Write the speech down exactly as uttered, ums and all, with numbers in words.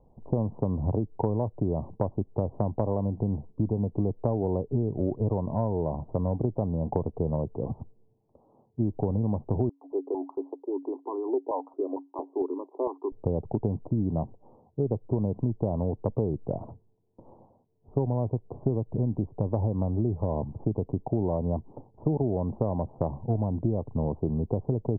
Johnson rikkoi lakia passittaessaan parlamentin pidennetylle tauolle E U-eron alla, sanoo Britannian korkein oikeus. Y K:n ilmastohuippukokouksessa kuultiin paljon lupauksia, mutta suurimmat saastuttajat, kuten Kiina, eivät tuoneet mitään uutta pöytään. Suomalaiset syövät entistä vähemmän lihaa, sitäkin kuullaan, ja suru on saamassa oman diagnoosin, mikä selkeyttää